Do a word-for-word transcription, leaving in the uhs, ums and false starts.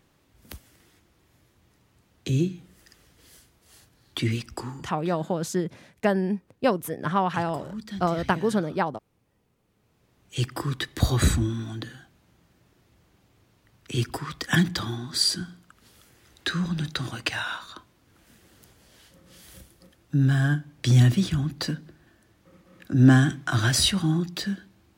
诶，草药或者是跟柚子，然后还有呃胆固醇的药的。Écoute profonde, écoute intense, tourne ton regard. Main bienveillante, main rassurante,